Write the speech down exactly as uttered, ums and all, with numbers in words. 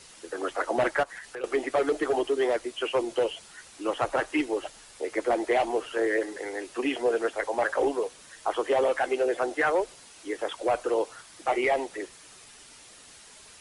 de nuestra comarca, pero principalmente, como tú bien has dicho, son dos los atractivos eh, que planteamos eh, en el turismo de nuestra comarca. Uno, asociado al Camino de Santiago, y esas cuatro variantes